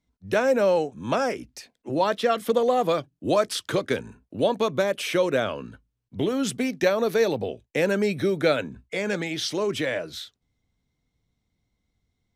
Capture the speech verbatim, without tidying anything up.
Dynamite! Watch out for the lava. What's cookin'? Wumpa Bat Showdown. Blues Beatdown available. Enemy Goo Gun. Enemy Slow Jazz.